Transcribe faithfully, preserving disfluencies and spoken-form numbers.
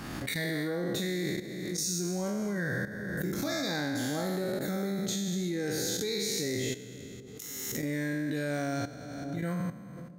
I kind of rotate. This is the one where the Klingons wind up coming to the uh, space station. And, uh, you know,